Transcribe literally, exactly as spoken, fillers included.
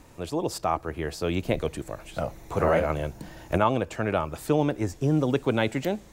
There's a little stopper here, so you can't go too far. Just oh, put it right, right on in. And now I'm going to turn it on. The filament is in the liquid nitrogen.